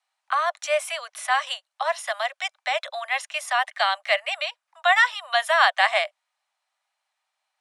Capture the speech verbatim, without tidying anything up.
आप जैसे उत्साही और समर्पित पेट ओनर्स के साथ काम करने में बड़ा ही मजा आता है।